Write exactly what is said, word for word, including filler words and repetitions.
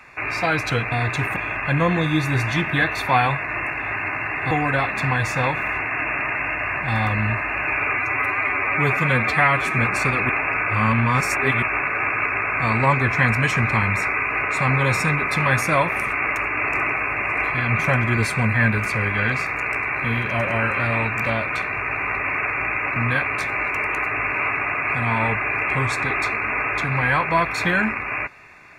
size to it. Uh, to I normally use this G P X file, forward out to myself um, with an attachment so that we uh, must uh, longer transmission times. So I'm going to send it to myself. Okay, I'm trying to do this one-handed, sorry guys. A R R L dot net, and I'll post it to my outbox here.